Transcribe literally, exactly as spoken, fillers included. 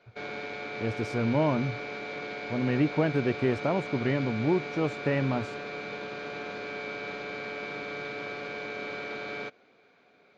este sermón cuando me di cuenta de que estamos cubriendo muchos temas